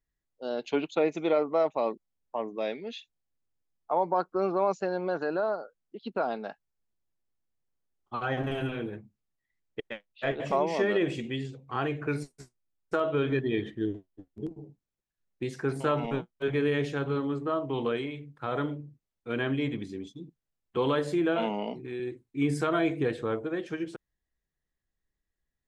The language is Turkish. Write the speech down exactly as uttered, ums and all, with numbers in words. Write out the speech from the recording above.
E, çocuk sayısı biraz daha faz- fazlaymış. Ama baktığın zaman senin mesela iki tane. Aynen öyle. Şimdi Ya çünkü kalmadı. şöyle bir şey, biz hani kırsal bölgede yaşıyoruz. Biz Hı kırsal hı. bölgede yaşadığımızdan dolayı tarım önemliydi bizim için. Hı Dolayısıyla hı. e, insana ihtiyaç vardı ve çocuk